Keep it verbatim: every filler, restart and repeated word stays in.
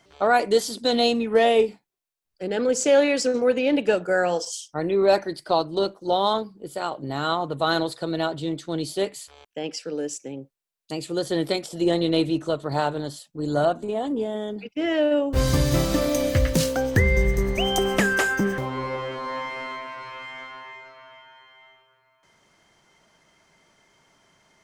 All right, this has been Amy Ray. And Emily Saliers, and we're the Indigo Girls. Our new record's called Look Long. It's out now. The vinyl's coming out June twenty-sixth. Thanks for listening. Thanks for listening. Thanks to the Onion A V Club for having us. We love the Onion. We do.